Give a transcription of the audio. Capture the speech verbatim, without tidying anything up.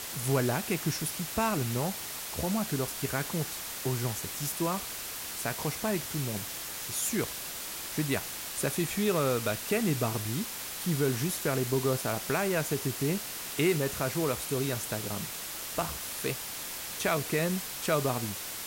Voilà quelque chose qui parle, non? Crois-moi que lorsqu'il raconte aux gens cette histoire, ça accroche pas avec tout le monde, c'est sûr. Je veux dire, ça fait fuir euh, bah, Ken et Barbie, qui veulent juste faire les beaux gosses à la playa cet été et mettre à jour leur story Instagram. Parfait. Ciao Ken, ciao Barbie.